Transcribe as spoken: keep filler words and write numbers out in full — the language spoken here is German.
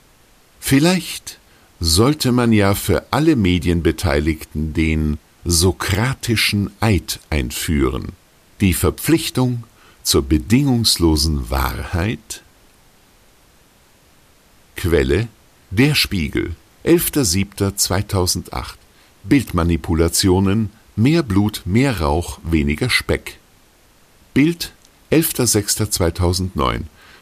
Vielleicht sollte man ja für alle Medienbeteiligten den sokratischen Eid einführen, die Verpflichtung zur bedingungslosen Wahrheit? Quelle: Der Spiegel, elfter siebter zweitausendacht. Bildmanipulationen, mehr Blut, mehr Rauch, weniger Speck. Bild, elfter sechster zweitausendneun.